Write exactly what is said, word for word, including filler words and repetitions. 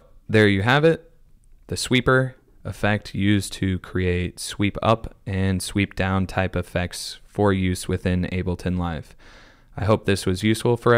there you have it, the sweeper effect used to create sweep up and sweep down type effects for use within Ableton Live. I hope this was useful for